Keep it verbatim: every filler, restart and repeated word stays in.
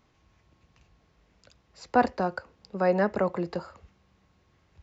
спартак война проклятых